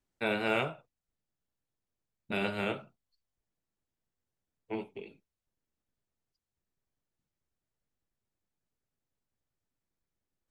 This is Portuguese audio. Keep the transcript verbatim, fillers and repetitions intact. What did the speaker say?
Aham, aham. Uhum.